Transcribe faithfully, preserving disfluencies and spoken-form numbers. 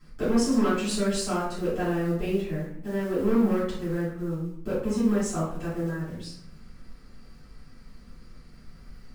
But Missus Montresor saw to it that I obeyed her, and I went no more to the Red Room, but busied myself with other matters.